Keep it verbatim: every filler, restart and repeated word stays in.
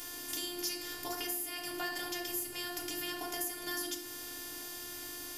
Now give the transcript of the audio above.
porque segue um padrão de aquecimento que vem acontecendo nas últimas